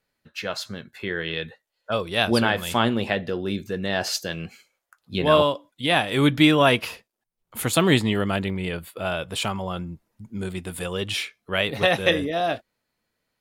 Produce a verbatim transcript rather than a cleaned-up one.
adjustment period. Oh yeah. When certainly. I finally had to leave the nest and, you well, know. Well, yeah, it would be like, for some reason you're reminding me of uh, the Shyamalan movie, The Village, right? With the, yeah.